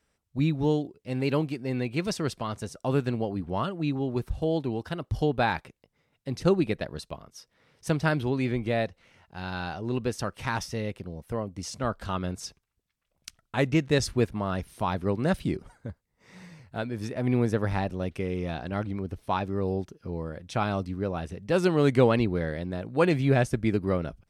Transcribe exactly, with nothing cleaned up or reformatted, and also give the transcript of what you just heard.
we will, and they don't get, and they give us a response that's other than what we want, we will withhold or we'll kind of pull back until we get that response. Sometimes we'll even get uh, a little bit sarcastic and we'll throw out these snark comments. I did this with my five-year-old nephew. um, if anyone's ever had like a uh, an argument with a five-year-old or a child, you realize it doesn't really go anywhere and that one of you has to be the grown-up.